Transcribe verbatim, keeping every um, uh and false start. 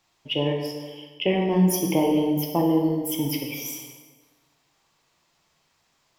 Germans, Italians followed in Swiss.